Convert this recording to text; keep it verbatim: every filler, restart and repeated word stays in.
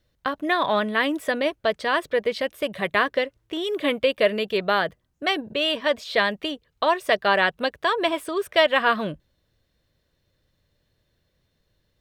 अपना ऑनलाइन समय पचास प्रतिशत से घटाकर तीन घंटे करने के बाद मैं बेहद शांति और सकारात्मकता महसूस कर रहा हूँ।